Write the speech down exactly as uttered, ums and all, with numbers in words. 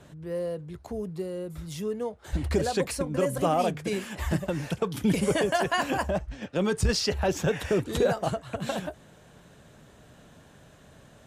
بالكود بالجونو لا بوكس انجليز غير يدين نضربني غير ما تمشي حسد لا